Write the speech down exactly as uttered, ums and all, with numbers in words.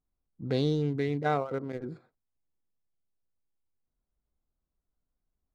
Bem, bem da hora mesmo.